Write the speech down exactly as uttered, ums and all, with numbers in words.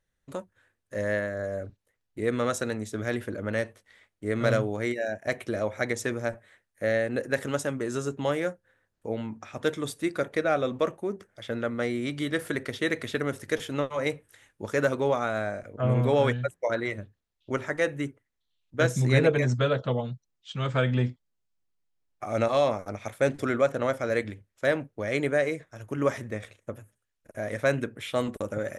آه، يا اما مثلا يسيبها لي في الامانات، يا اما اه. لو هي اكل او حاجه سيبها. آه، داخل مثلا بازازه ميه، اقوم حاطط له ستيكر كده على الباركود عشان لما يجي يلف للكاشير، الكاشير ما يفتكرش ان هو ايه، واخدها جوه ع- من اه. جوه اي. ويحاسبوا عليها والحاجات دي. كانت بس مجهدة يعني كان، بالنسبة لك طبعا عشان واقف على رجليك. انا اه انا حرفيا طول الوقت انا واقف على رجلي فاهم، وعيني بقى ايه على كل واحد داخل. طب آه، يا فندم الشنطه، طب